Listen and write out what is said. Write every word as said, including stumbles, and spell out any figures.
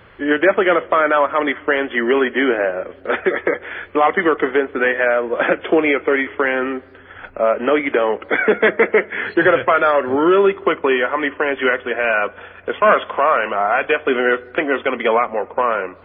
You're definitely going to find out how many friends you really do have. A lot of people are convinced that they have twenty or thirty friends. Uh, no, you don't. You're going to find out really quickly how many friends you actually have. As far as crime, I definitely think there's going to be a lot more crime.